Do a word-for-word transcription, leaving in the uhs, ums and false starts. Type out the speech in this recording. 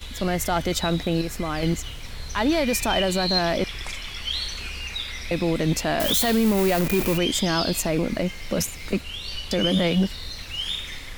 That's when I started championing youth minds. And yeah, it just started as like a into so many more young people reaching out and saying what they was doing things.